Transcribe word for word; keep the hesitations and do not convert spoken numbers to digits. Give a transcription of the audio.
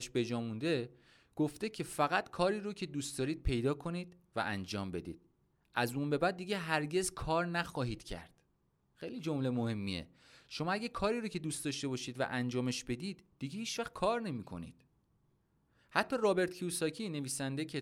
به جا مونده گفته که فقط کاری رو که دوست دارید پیدا کنید و انجام بدید. از اون به بعد دیگه هرگز کار نخواهید کرد. خیلی جمله مهمیه. شما اگه کاری رو که دوست داشته باشید و انجامش بدید دیگه هیچ وقت کار نمی کنید. حتی رابرت کیوساکی نویسنده